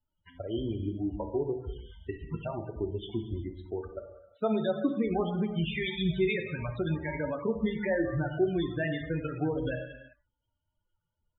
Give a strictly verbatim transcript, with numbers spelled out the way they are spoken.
строение в любую погоду. То есть это самый такой доступный вид спорта. Самый доступный может быть еще и интересным, особенно когда вокруг мелькают знакомые здания центра города.